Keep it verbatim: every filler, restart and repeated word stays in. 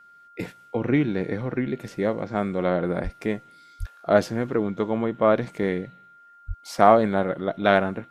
Es horrible, es horrible que siga pasando. La verdad es que a veces me pregunto cómo hay padres que saben la, la- la gran